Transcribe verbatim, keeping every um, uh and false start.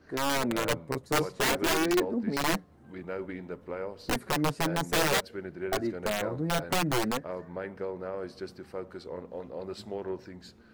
whatever the result is, we know we're in the playoffs, and that's when it really is going to count. And our main goal now is just to focus on, on, on the small little things